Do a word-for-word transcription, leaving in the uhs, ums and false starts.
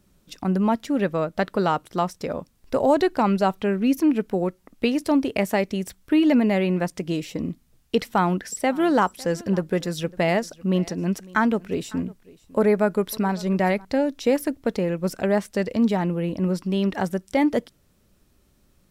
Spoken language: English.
on the Machu River that collapsed last year. The order comes after a recent report based on the S I T's preliminary investigation. It found several lapses in the bridge's repairs, maintenance and operation. Oreva Group's managing director, Jaysukh Patel, was arrested in January and was named as the tenth